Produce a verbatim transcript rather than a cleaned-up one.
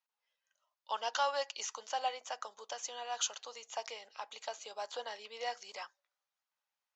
Honako hauek hizkuntzalaritza konputazionalak sortu ditzakeen aplikazio batzuen adibideak dira.